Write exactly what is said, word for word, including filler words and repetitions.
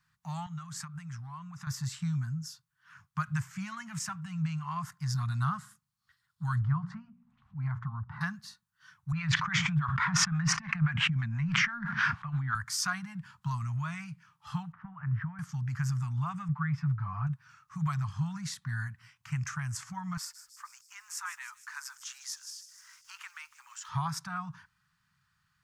all know something's wrong with us as humans, but the feeling of something being off is not enough. We're guilty. We have to repent. We as Christians are pessimistic about human nature, but we are excited, blown away, hopeful, and joyful because of the love of grace of God, who by the Holy Spirit can transform us from the inside out because of Jesus. He can make the most hostile,